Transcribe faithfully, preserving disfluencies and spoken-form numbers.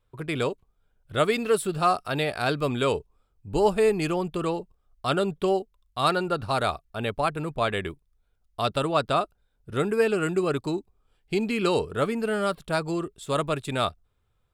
ఒకటిలో రవీంద్ర సుధ అనే ఆల్బమ్లో బోహే నిరోంతరో అనంతో ఆనందధార అనే పాటను పాడాడు, ఆ తరువాత రెండువేల రెండు వరకు హిందీలో రవీంద్రనాథ్ ఠాగూర్ స్వరపరిచిన.